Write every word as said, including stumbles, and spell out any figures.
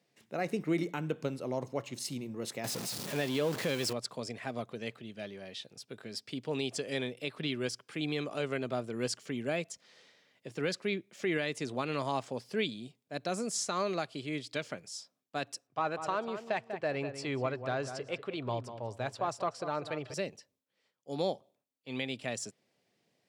that I think really underpins a lot of what you've seen in risk assets. And that yield curve is what's causing havoc with equity valuations, because people need to earn an equity risk premium over and above the risk-free rate. If the risk-free rate is one and a half or three, that doesn't sound like a huge difference. But by the, by time, the time you factor that into, into what it does, does to equity multiples, multiples, that's why stocks are down twenty percent or more in many cases.